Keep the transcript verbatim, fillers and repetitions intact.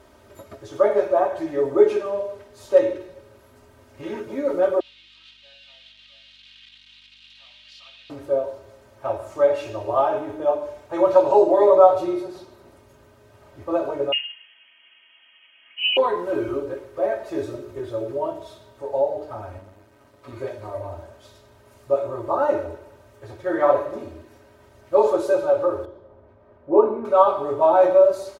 is to bring us back to the original state. You, you remember how you felt? How fresh and alive you felt? How you want to tell the whole world about Jesus? You feel that way tonight? The Lord knew that baptism is a once for all time event in our lives. But revival is a periodic need. Notice what it says in that verse. Will you not revive us